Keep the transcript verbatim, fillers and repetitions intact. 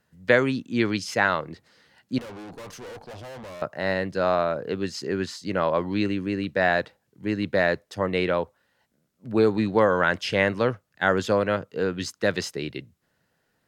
very eerie sound. You know, we were going through Oklahoma, and uh, it was it was you know a really really bad really bad tornado. Where we were around Chandler, Arizona, it was devastated.